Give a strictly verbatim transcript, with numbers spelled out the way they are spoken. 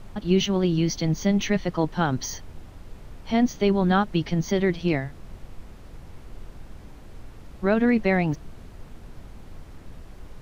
not usually used in centrifugal pumps. Hence they will not be considered here. Rotary bearings.